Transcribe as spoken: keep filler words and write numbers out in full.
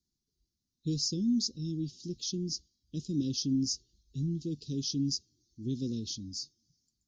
Her songs are reflections, affirmations, invocations, revelations.